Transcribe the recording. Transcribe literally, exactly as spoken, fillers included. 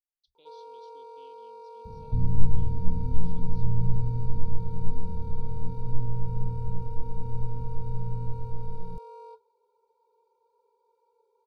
Spesso le sue ferie in Svizzera